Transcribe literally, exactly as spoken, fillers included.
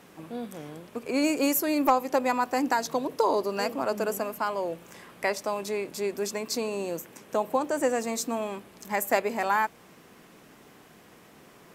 Uhum. E isso envolve também a maternidade como um todo, né? Como a doutora Sâmia falou. Questão de, de, dos dentinhos. Então, quantas vezes a gente não recebe relato